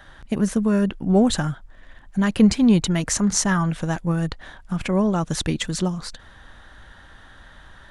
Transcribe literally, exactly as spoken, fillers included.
It was the word water, and I continued to make some sound for that word after all other speech was lost.